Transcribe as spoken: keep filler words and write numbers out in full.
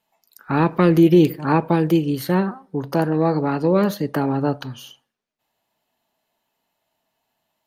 Ahapaldirik ahapaldi gisa, urtaroak badoaz eta badatoz.